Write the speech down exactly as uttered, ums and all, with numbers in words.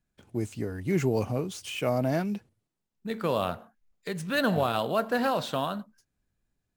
with your usual host, Sean and... Nicola. It's been a while. What the hell, Sean?